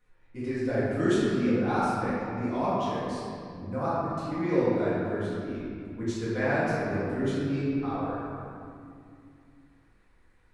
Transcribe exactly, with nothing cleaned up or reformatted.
It is diversity of aspect in the objects, not material diversity, which demands a diversity in power.